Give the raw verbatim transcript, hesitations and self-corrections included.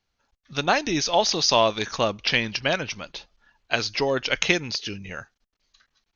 The nineties also saw the club change management, as George Akins Junior